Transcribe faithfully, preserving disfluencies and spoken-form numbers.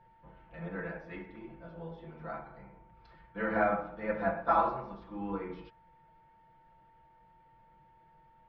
and internet safety, as well as human trafficking. There have, they have had thousands of school-aged